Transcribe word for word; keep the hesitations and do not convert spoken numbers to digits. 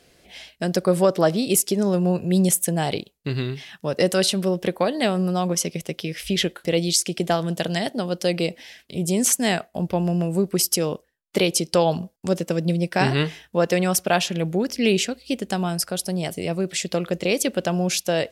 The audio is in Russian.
И он такой, вот, лови, и скинул ему мини-сценарий. Uh-huh. Вот, это очень было прикольно, и он много всяких таких фишек периодически кидал в интернет, но в итоге единственное, он, по-моему, выпустил третий том вот этого дневника, uh-huh. вот, и у него спрашивали, будут ли еще какие-то тома, он сказал, что нет, я выпущу только третий, потому что